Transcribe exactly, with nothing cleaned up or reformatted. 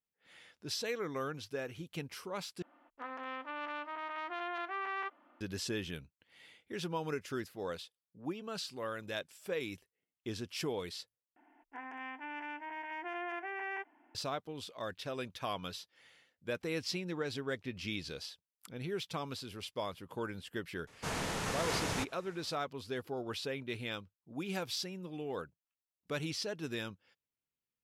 The sailor learns that he can trust the decision. Here's a moment of truth for us. We must learn that faith is a choice. Disciples are telling Thomas that they had seen the resurrected Jesus. And here's Thomas's response recorded in Scripture. The Bible says, the other disciples therefore were saying to him, "We have seen the Lord." But he said to them,